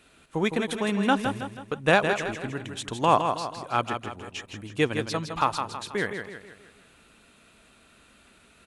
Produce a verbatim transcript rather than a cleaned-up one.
For we can explain nothing but that which we can reduce to laws, the object of which can be given in some possible experience.